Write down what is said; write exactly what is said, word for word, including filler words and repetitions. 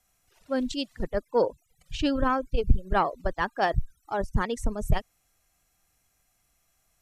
वंचित घटक को शिवराव ते भीमराव बताकर और स्थानिक समस्या